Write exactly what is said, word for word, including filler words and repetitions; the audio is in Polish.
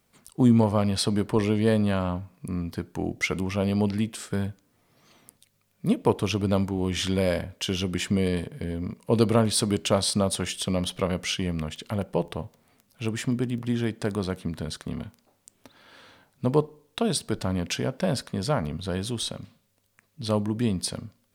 ujmowanie sobie pożywienia, typu przedłużanie modlitwy. Nie po to, żeby nam było źle, czy żebyśmy odebrali sobie czas na coś, co nam sprawia przyjemność, ale po to, żebyśmy byli bliżej tego, za kim tęsknimy. No bo to jest pytanie, czy ja tęsknię za Nim, za Jezusem, za oblubieńcem.